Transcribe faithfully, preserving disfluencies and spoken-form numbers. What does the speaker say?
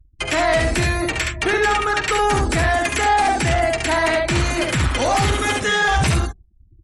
Film तू कैसे देखेगी?